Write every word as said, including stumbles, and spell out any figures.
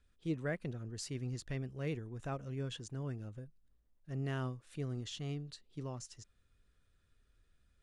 He had reckoned on receiving his payment later without Alyosha's knowing of it, and now, feeling ashamed, he lost his